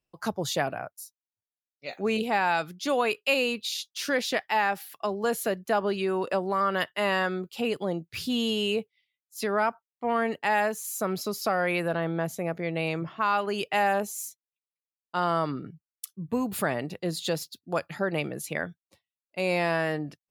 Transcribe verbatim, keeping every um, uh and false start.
a couple shout outs. Yeah. We have Joy H, Trisha F, Alyssa W, Ilana M, Caitlin P, Sirapborn S. I'm so sorry that I'm messing up your name. Holly S. Um, Boob Friend is just what her name is here. And